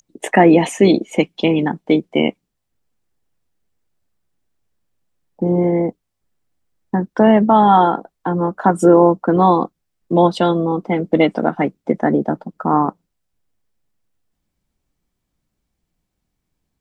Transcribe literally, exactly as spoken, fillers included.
使いやすい設計になっていて、で、例えば、あの、数多くのモーションのテンプレートが入ってたりだとか、